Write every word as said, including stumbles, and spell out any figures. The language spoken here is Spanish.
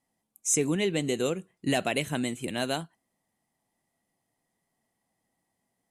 Según el vendedor, la pareja mencionada